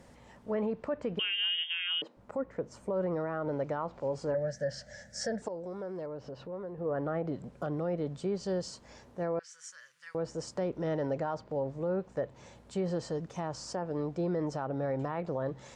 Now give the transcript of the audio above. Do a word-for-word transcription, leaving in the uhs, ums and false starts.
When he put together portraits floating around in the Gospels, there was this sinful woman, there was this woman who anointed, anointed Jesus, there was this, there was the statement in the Gospel of Luke that Jesus had cast seven demons out of Mary Magdalene.